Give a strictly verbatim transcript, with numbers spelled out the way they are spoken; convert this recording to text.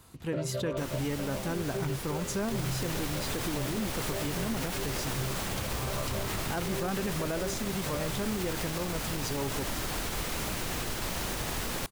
Prime ministre Gabriel Attal any Frantsa misy amin'ny ministra teo aloha nitafaverina mandrafitra izany. Ary nivandrana malala sy rivana trano miaraka aminao anatin'izao